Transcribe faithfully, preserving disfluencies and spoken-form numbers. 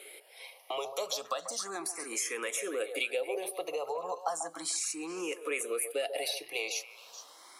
Мы также поддерживаем скорейшее начало переговоров по договору о запрещении производства расщепляющих.